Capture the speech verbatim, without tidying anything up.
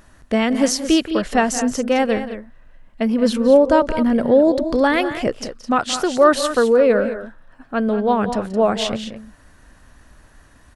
Then his feet were fastened together, and he was rolled up in an old blanket, much the worse for wear, and the want of washing.